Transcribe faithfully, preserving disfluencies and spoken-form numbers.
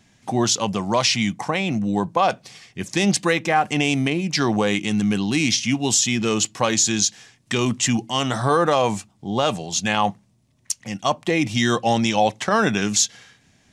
course of the Russia-Ukraine war, but if things break out in a major way in the Middle East, you will see those prices go to unheard of levels. Now, an update here on the alternatives